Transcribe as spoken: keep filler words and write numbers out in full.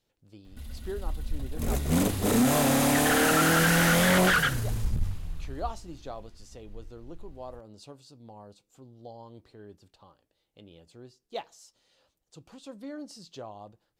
The spirit and opportunity, they're not yes. Curiosity's job was to say, was there liquid water on the surface of Mars for long periods of time? And the answer is yes. So Perseverance's job